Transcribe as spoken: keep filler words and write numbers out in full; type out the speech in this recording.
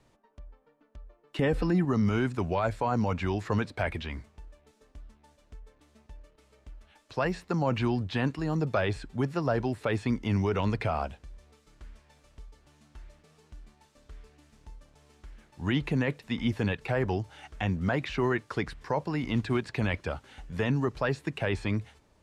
Carefully remove the Wi-Fi module from its packaging. Place the module gently on the base with the label facing inward on the card. Reconnect the Ethernet cable and make sure it clicks properly into its connector, then replace the casing